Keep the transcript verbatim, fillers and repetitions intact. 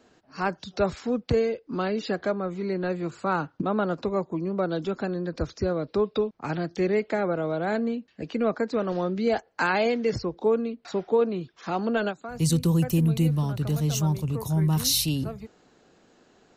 hatutafute maisha kama vile inavyofaa. Mama anatoka kunyumba, anajua kanaenda tafutia watoto, anatereka barabarani, lakini wakati wanamwambia aende sokoni, sokoni hamuna nafasi. Les autorités nous demandent de rejoindre le grand marché.